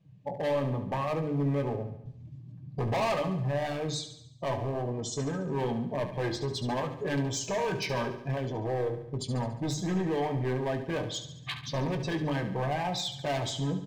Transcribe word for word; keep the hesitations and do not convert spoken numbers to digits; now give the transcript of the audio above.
on the bottom in the middle. The bottom has a hole in the center, a little a place that's marked, and the star chart has a hole that's marked. This is going to go in here like this. So I'm going to take my brass fastener,